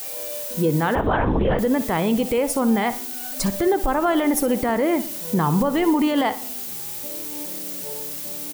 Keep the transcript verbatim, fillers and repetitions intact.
என்னால் வர முடியாதுன்னு தயங்கிட்டே சொன்னேன். சட்டுன்னு பரவாயில்லைன்னு சொல்லிட்டாரு. நம்பவே முடியலை.